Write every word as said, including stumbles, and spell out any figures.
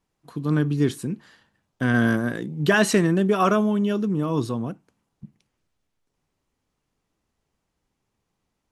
kullanabilirsin. Ee, Gel seninle bir aram oynayalım ya o zaman.